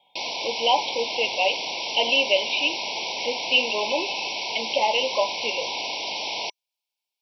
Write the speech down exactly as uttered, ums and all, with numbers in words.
was last hosted by Ali Velshi, Christine Romans, and Carol Costello.